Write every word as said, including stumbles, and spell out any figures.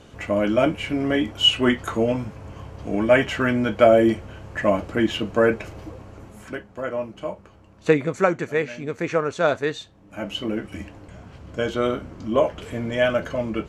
Try luncheon meat sweet corn, or later in the day try a piece of bread, flick bread on top. So you can float a fish, you can fish on a surface? Absolutely. There's a lot in the Anaconda